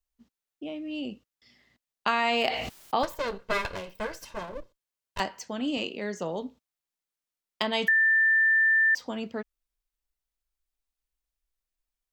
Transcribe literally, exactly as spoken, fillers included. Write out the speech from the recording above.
Yay me. I also bought my first home at twenty-eight years old, and I twenty percent